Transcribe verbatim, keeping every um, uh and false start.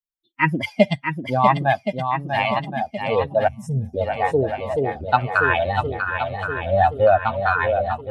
อันยอมแบบยอมแบบยอมแบบใจแบบสูบสูบต้องตายแล้วต้องตายแล้วเพื่อต้องตายแล้ว